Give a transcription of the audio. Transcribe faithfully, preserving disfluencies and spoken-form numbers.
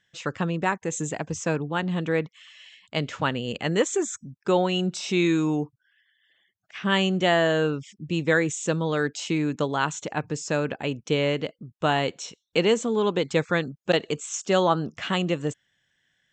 for coming back. This is episode one hundred twenty, and this is going to kind of be very similar to the last episode I did, but it is a little bit different, but it's still on kind of the